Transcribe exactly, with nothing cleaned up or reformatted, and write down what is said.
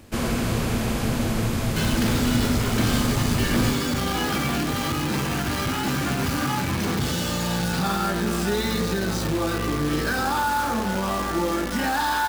Hard to see just what we are and what we're getting.